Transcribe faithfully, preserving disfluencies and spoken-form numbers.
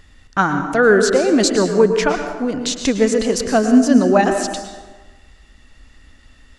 On Thursday, Mister Woodchuck went to visit his cousins in the West.